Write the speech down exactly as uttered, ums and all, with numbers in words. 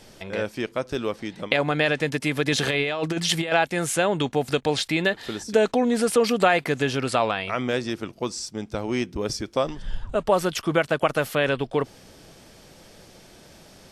É uma mera tentativa de Israel de desviar a atenção do povo da Palestina da colonização judaica de Jerusalém. Após a descoberta quarta-feira do corpo